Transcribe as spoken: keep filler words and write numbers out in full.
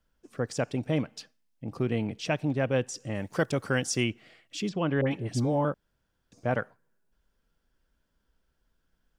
for accepting payment, including checking debits and cryptocurrency. She's wondering if more better.